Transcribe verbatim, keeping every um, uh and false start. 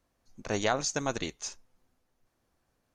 Reials de Madrid.